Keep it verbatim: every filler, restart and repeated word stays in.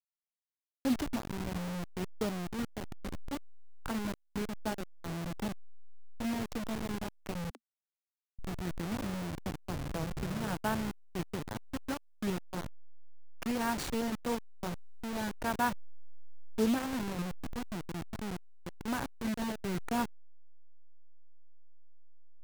chúc mọi người một buổi tuần vui vẻ hạnh phúc, ăn mặc vui tay và người thân. Hôm nay trên kênh đang cùng gửi tới mọi người sản phẩm đó chính là van để kiểm soát sức lốc nhiều quả Ria Siento và Ria Cava. Với mã này mọi người có thể dùng mã Hyundai đời cao.